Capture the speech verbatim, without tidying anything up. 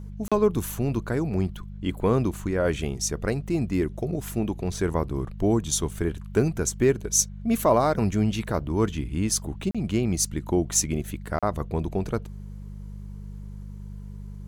O valor do fundo caiu muito, e quando fui à agência para entender como o fundo conservador pôde sofrer tantas perdas, me falaram de um indicador de risco que ninguém me explicou o que significava quando contratei.